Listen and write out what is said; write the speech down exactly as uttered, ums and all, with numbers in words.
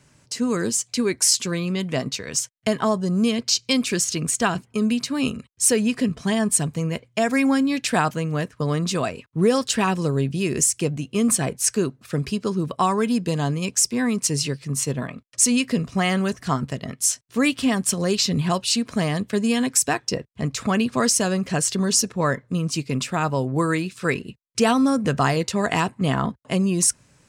tours to extreme adventures, and all the niche, interesting stuff in between. So you can plan something that everyone you're traveling with will enjoy. Real traveler reviews give the inside scoop from people who've already been on the experiences you're considering, so you can plan with confidence. Free cancellation helps you plan for the unexpected, and twenty-four seven customer support means you can travel worry-free. Download the Viator app now and use